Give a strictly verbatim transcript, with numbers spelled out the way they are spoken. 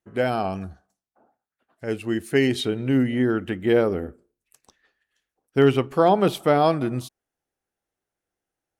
down as we face a new year together. There's a promise found in